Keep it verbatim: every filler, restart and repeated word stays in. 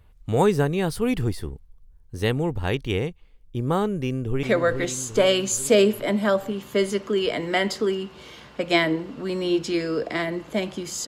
মই জানি আচৰিত হৈছো যে মোৰ ভাইটিয়ে ইমান দিন ধৰি Care workers stay safe and healthy physically and mentally. Again, we need you and thank you so